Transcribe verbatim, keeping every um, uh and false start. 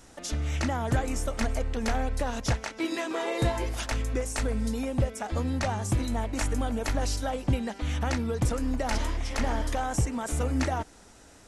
Now rise up, no echo, nor catch. In my life, best friend name that I under. Still now this the man with flash lightning and roll thunder. Now can't see my thunder.